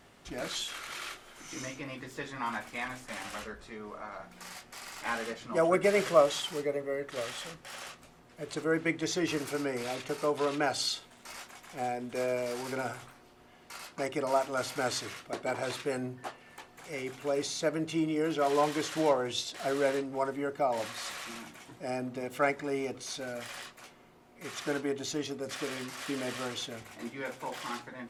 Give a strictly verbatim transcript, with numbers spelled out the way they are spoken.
Yes. Did you make any decision on Afghanistan, whether to uh, add additional... Yeah, we're getting close. We're getting very close. It's a very big decision for me. I took over a mess, and uh, we're going to make it a lot less messy. But that has been a place, seventeen years, our longest wars, I read in one of your columns. And uh, frankly, it's uh, it's going to be a decision that's going to be made very soon. And do you have full confidence